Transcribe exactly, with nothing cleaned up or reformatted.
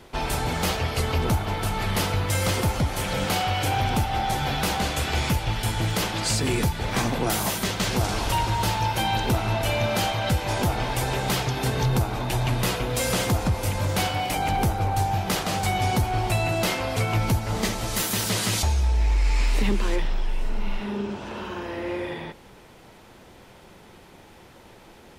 Say it out loud. Vampire.